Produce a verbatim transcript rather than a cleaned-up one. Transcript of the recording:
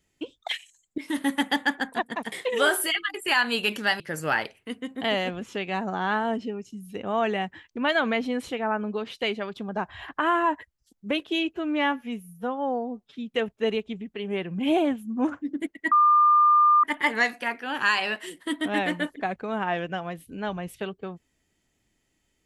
Você vai ser a amiga que vai me zoar. É, vou chegar lá, já vou te dizer, olha, mas não, imagina se chegar lá não gostei, já vou te mandar. Ah, bem que tu me avisou que eu teria que vir primeiro mesmo. Vai ficar com raiva. É, vou ficar com raiva. Não, mas não, mas pelo que eu